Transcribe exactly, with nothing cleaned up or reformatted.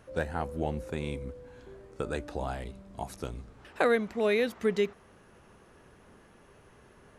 They have one theme that they play often. Her employers predict